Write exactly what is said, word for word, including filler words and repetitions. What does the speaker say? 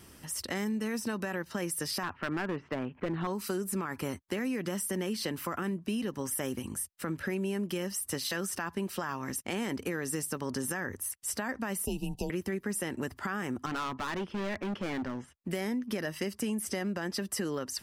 And there's no better place to shop for Mother's Day than Whole Foods Market. They're your destination for unbeatable savings, from premium gifts to show-stopping flowers and irresistible desserts. Start by saving thirty-three percent with Prime on all body care and candles. Then get a fifteen-stem bunch of tulips